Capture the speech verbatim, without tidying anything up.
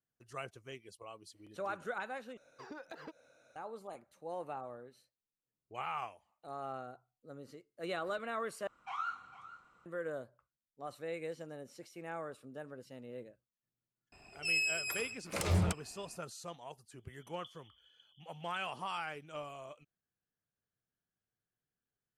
the drive to Vegas, but obviously we didn't. So I've, I've actually, that was like twelve hours. Wow. Uh, let me see. Uh, yeah, eleven hours Denver to Las Vegas, and then it's sixteen hours from Denver to San Diego. I mean, uh, Vegas is still, we still have some altitude, but you're going from a mile high. Uh,